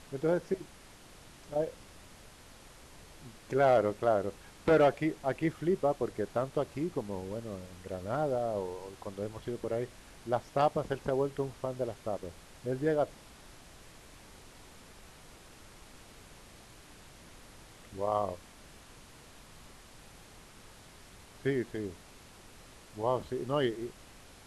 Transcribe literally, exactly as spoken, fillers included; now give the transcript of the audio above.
Entonces sí, hay- claro, claro. Pero aquí, aquí flipa porque tanto aquí como, bueno, en Granada o cuando hemos ido por ahí, las tapas, él se ha vuelto un fan de las tapas. Él llega, wow, sí, sí, wow, sí, no, y,